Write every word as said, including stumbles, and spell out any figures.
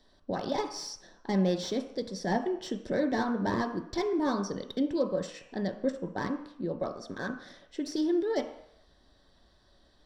Why, yes, I made shift that a servant should throw down a bag with ten pounds in it into a bush, and that Brittlebank, your brother's man, should see him do it.